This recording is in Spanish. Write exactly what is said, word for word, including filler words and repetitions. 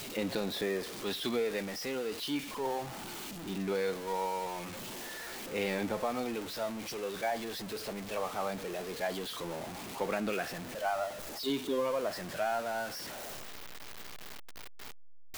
Entonces pues estuve de mesero de chico y luego eh, a mi papá me le gustaban mucho los gallos, entonces también trabajaba en peleas de gallos como cobrando las entradas. Sí, cobraba las entradas.